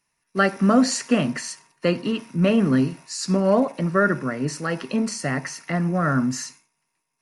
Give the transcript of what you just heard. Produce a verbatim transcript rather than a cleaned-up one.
Like most skinks, they eat mainly small invertebrates like insects and worms.